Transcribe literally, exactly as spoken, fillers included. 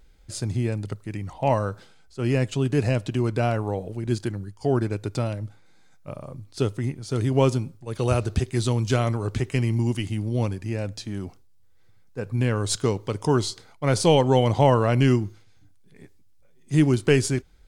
and he ended up getting Har. So he actually did have to do a die roll. We just didn't record it at the time. Um, so if he, so he wasn't like allowed to pick his own genre or pick any movie he wanted. He had to, that narrow scope. But of course, when I saw it rolling Horror, I knew he was basically